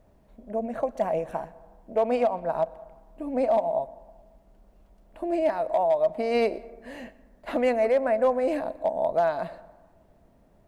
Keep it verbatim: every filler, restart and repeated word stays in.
โดมไม่เข้าใจค่ะโดมไม่ยอมรับโดมไม่ออกโดมไม่อยากออกอะพี่ทำยังไงได้ไหมโดมไม่อยากออกอะ